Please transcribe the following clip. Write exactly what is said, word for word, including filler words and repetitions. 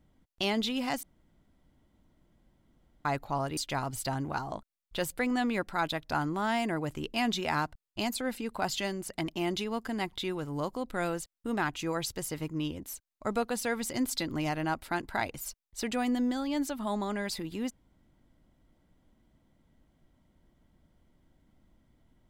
Angie has high-quality jobs done well. Just bring them your project online or with the Angie app, answer a few questions, and Angie will connect you with local pros who match your specific needs. Or book a service instantly at an upfront price. So join the millions of homeowners who use